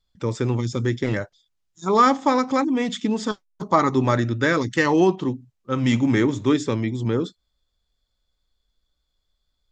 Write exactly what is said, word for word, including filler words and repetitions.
Então você não vai saber quem é. Ela fala claramente que não se separa do marido dela, que é outro amigo meu, os dois são amigos meus.